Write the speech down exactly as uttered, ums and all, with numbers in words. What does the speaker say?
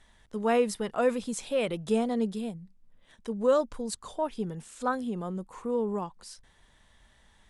The waves went over his head again and again. The whirlpools caught him and flung him on the cruel rocks.